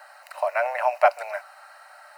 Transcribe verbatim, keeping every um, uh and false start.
ขอนั่งในห้องแป๊บนึงนะ